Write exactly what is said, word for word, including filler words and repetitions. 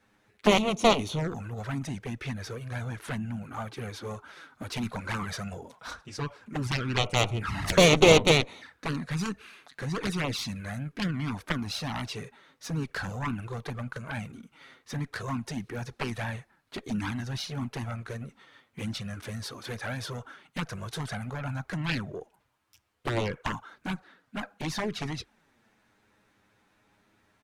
对，因为照理说，我们如果发现自己被骗的时候，应该会愤怒，然后就来说，呃，请你滚开我的生活。你说路上遇到诈骗？对对对对，可是可是 H R 显然并没有放得下，而且甚至渴望能够对方更爱你，甚至渴望自己不要是备胎，就隐含的说希望对方跟原情人分手，所以才会说要怎么做才能够让他更爱我。对，哦，那那于是其实。